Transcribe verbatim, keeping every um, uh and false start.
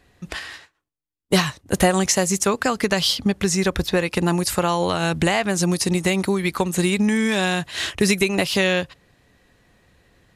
ja, uiteindelijk, zij zitten ook elke dag met plezier op het werk. En dat moet vooral uh, blijven. En ze moeten niet denken, oei, wie komt er hier nu? Uh, dus ik denk dat je